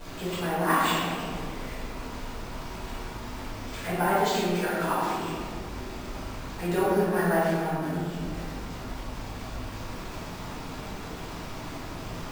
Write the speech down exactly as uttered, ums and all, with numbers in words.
into my lash. I buy the stranger a coffee. I don't live my life around money.